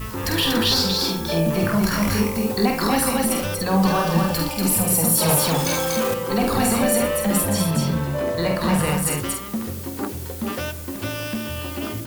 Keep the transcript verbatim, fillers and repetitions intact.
Toujours chic et décontracté. La Croisette, l'endroit de toutes les sensations. La Croisette, un style. La Croisette.